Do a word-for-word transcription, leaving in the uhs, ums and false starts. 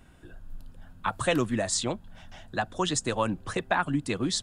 Après l'ovulation, la progestérone prépare l'utérus